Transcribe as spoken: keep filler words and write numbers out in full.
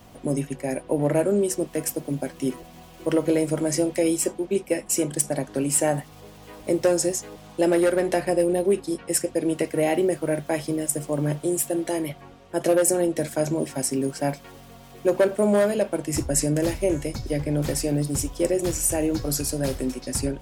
modificar o borrar un mismo texto compartido, por lo que la información que ahí se publica siempre estará actualizada. Entonces, la mayor ventaja de una wiki es que permite crear y mejorar páginas de forma instantánea, a través de una interfaz muy fácil de usar, lo cual promueve la participación de la gente, ya que en ocasiones ni siquiera es necesario un proceso de autenticación